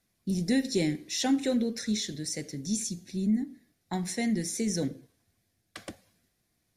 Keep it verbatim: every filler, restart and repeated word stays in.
Il devient champion d'Autriche de cette discipline en fin de saison.